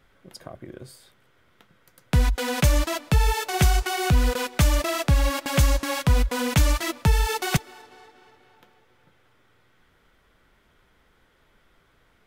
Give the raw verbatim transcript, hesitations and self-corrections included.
Let's copy this.